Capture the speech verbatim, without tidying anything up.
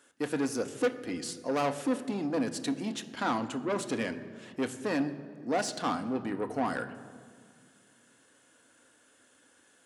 If it is a thick piece, allow fifteen minutes to each pound to roast it in. If thin, less time will be required.